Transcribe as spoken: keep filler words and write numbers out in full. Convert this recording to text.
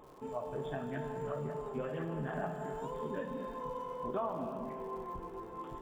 آخرش هم میاد یادمون نرفته خود دادیم خدا آمونه.